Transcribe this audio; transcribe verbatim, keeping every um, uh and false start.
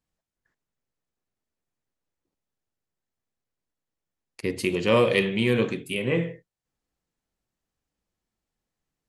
Qué chico, yo, el mío lo que tiene